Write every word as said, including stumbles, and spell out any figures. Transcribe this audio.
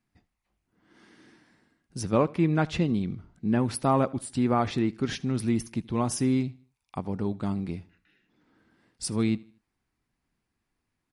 S velkým nadšením neustále uctívá Šrí Kršnu z lístky tulasí a vodou Gangy. Svojí